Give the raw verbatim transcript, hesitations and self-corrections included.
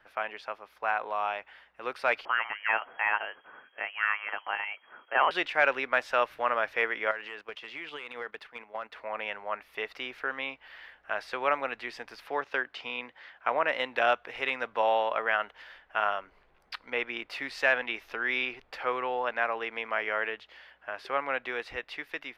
Find yourself a flat lie. It looks like I usually try to leave myself one of my favorite yardages, which is usually anywhere between one twenty and one fifty for me. Uh, so what I'm going to do, since it's four thirteen, I want to end up hitting the ball around um, maybe two seventy-three total, and that'll leave me my yardage. Uh, so what I'm going to do is hit two fifty